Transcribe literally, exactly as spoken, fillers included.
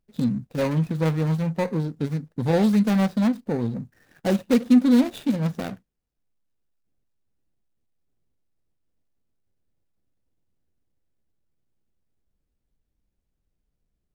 Pequim, que é onde os aviões, os, os voos internacionais pousam. Aí de Pequim tudo na China, sabe?